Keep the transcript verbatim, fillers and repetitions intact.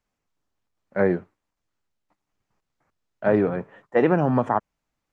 ايوه ايوه ايوه. تقريبا هم في